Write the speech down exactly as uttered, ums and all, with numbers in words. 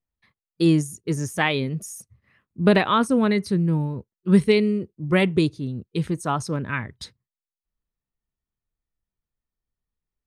is is a science, but I also wanted to know within bread baking if it's also an art.